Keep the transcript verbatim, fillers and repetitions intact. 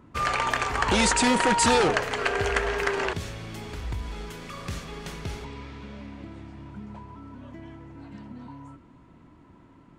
He's two for two.